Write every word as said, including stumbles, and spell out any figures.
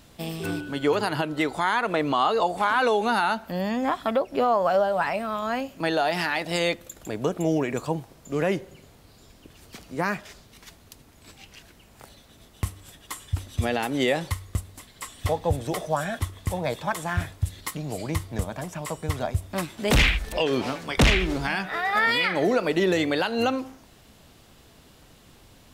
Mày vũa thành hình chìa khóa rồi mày mở cái ổ khóa luôn á hả? Ừ, đó, thôi đút vô quậy quậy quậy thôi. Mày lợi hại thiệt. Mày bớt ngu lại được không? Đưa đây. Ra. Mày làm gì á? Có công giũa khóa, có ngày thoát ra. Đi ngủ đi, nửa tháng sau tao kêu dậy. Ừ, đi. Ừ, mày ừ hả? À. Mày nghe ngủ là mày đi liền, mày lanh lắm.